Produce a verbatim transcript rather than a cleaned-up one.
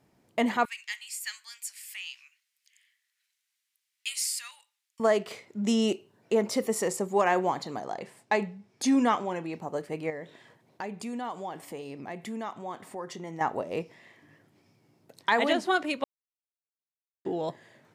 and having any semblance of fame is so, like, the antithesis of what I want in my life. I do not want to be a public figure. I do not want fame. I do not want fortune in that way. I, I would, just want people cool.